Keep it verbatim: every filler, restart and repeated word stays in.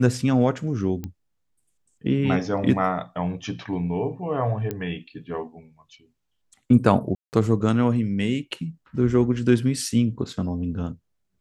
assim é um ótimo jogo. E, Mas é e- uma, é um título novo ou é um remake de algum motivo? então, o que eu tô jogando é o remake do jogo de dois mil e cinco, se eu não me engano.